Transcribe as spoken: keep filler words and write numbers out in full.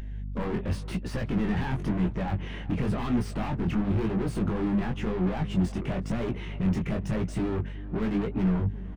or a second and a half to make that, because on the stoppage, when you hear the whistle go, your natural reaction is to cut tight, and to cut tight to where the, you know,